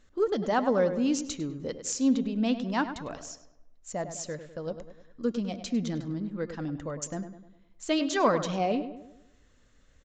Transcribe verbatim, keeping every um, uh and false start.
"Who the devil are these two that seem to be making up to us?" said Sir Philip, looking at two gentlemen who were coming towards them. "Saint George, hey?"